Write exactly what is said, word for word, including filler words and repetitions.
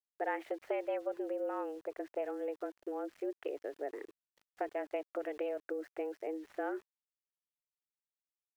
But I should say they wouldn't be long because they'd only got small suitcases with them, such as they'd put a day or two's things in, sir.